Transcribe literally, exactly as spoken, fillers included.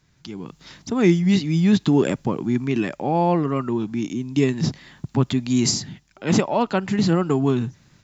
K what some more we use we used to work airport we meet like all around the world be it Indians Portuguese let's say all countries around the world